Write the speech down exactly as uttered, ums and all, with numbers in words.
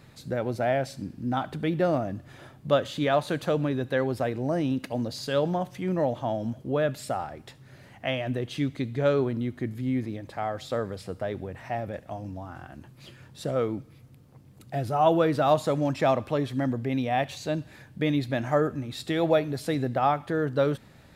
that was asked not to be done. But she also told me that there was a link on the Selma Funeral Home website, and that you could go and you could view the entire service, that they would have it online. So, as always, I also want y'all to please remember Benny Atchison. Benny's been hurt, and he's still waiting to see the doctor. Those